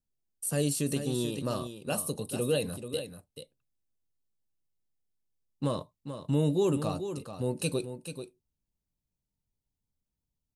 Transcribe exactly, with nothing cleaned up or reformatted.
最終的に、まあ、ラストごキロぐらいになって、まあ、もうゴールかって、もう結構、